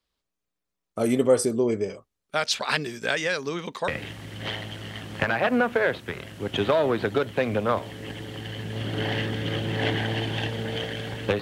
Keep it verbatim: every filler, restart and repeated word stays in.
Uh, University of Louisville. That's right. I knew that. Yeah, Louisville Cardinals. And I had enough airspeed, which is always a good thing to know.